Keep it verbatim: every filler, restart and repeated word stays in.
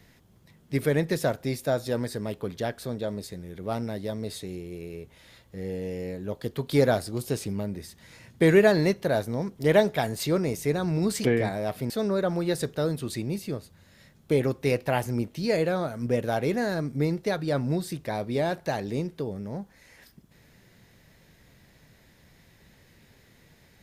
diferentes artistas, llámese Michael Jackson, llámese Nirvana, llámese eh, lo que tú quieras, gustes y mandes. Pero eran letras, ¿no? Eran canciones, era música. Sí. A fin, eso no era muy aceptado en sus inicios, pero te transmitía, era verdaderamente había música, había talento, ¿no?